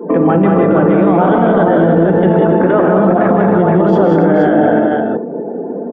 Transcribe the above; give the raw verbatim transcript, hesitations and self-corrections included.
மன்னிப்பு அதிகம்